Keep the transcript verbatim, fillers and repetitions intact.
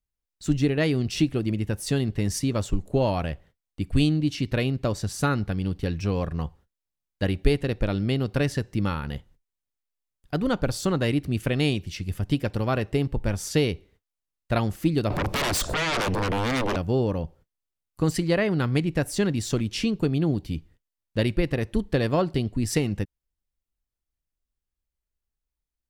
Suggerirei un ciclo di meditazione intensiva sul cuore di quindici, trenta o sessanta minuti al giorno, da ripetere per almeno tre settimane. Ad una persona dai ritmi frenetici che fatica a trovare tempo per sé, tra un figlio da portare a scuola ed un di lavoro, consiglierei una meditazione di soli cinque minuti, da ripetere tutte le volte in cui sente